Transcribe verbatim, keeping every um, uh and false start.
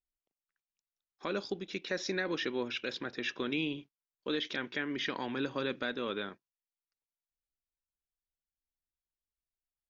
حال خوبی که کسی نباشه باهاش قسمتش کنی خودش کم کم میشه عامل حال بد آدم.